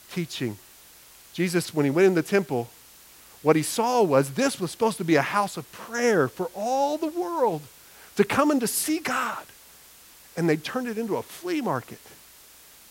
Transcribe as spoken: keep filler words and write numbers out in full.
teaching. Jesus, when he went in the temple, what he saw was this was supposed to be a house of prayer for all the world to come and to see God. And they turned it into a flea market.